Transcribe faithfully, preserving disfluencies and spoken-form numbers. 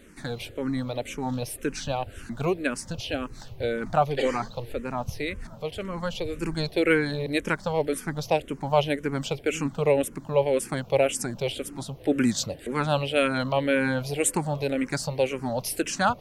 przypomnijmy, na przełomie stycznia, grudnia, stycznia, prawyborach Konfederacji. Walczymy o wejście do drugiej tury. Nie traktowałbym swojego startu poważnie, gdybym przed pierwszą turą spekulował o swojej porażce i to jeszcze w sposób publiczny. Uważam, że mamy wzrostową dynamikę sondażową od stycznia.